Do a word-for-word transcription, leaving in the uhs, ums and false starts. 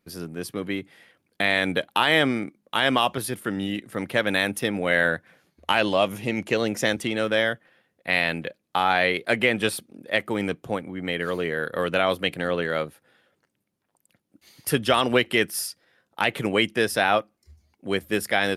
This is in this movie, and I am I am opposite from you, from Kevin and Tim, where I love him killing Santino there, and I again just echoing the point we made earlier, or that I was making earlier of to John Wick. It's I can wait this out with this guy in